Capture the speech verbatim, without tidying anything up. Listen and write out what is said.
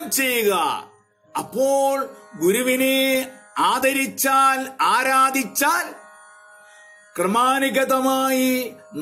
ചെയ്യുക. അപ്പോൾ ഗുരുവിനെ ആദരിച്ചാൽ, ആരാധിച്ചാൽ ക്രമാനുഗതമായി